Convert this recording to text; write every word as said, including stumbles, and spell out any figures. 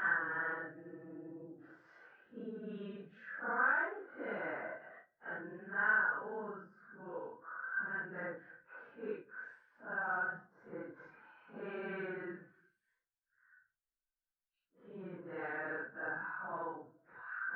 and he tried it, and that was what kind of kick-started his, you know, the whole